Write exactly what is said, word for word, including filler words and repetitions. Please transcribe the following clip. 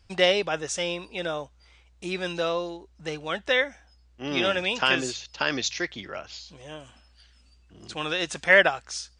day by the same, you know, even though they weren't there. Mm, you know what I mean? Time is time is tricky, Russ. Yeah, mm. it's one of the. It's a paradox.